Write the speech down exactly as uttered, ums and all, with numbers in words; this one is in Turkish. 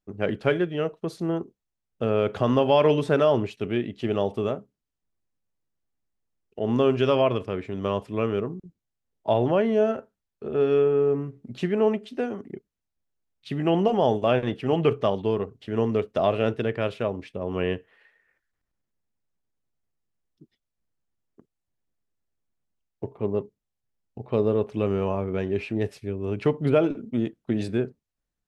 Ya İtalya Dünya Kupası'nı e, Cannavaro'lu sene almış tabii iki bin altıda. Ondan önce de vardır tabii, şimdi ben hatırlamıyorum. Almanya e, iki bin on ikide iki bin onda mı aldı? Aynen iki bin on dörtte aldı, doğru. iki bin on dörtte Arjantin'e karşı almıştı Almanya. O kadar o kadar hatırlamıyorum abi, ben yaşım yetmiyordu. Çok güzel bir quizdi.